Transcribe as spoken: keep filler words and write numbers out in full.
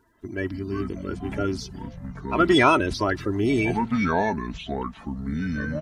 maybe leave it with, because I'm gonna be honest, like for me, I'm gonna be honest, like for me.